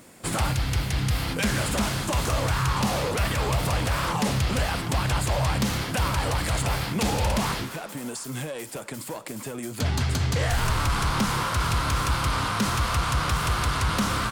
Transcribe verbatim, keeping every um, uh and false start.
Happiness and hate, I can fucking tell you that. Yeah!